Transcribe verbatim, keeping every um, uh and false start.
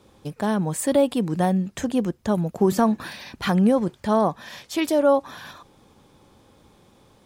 그러니까 뭐 쓰레기 무단 투기부터 뭐 고성 방뇨부터 실제로